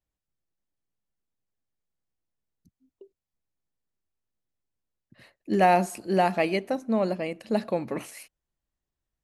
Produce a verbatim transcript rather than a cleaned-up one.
Las, las galletas, no, las galletas las compro.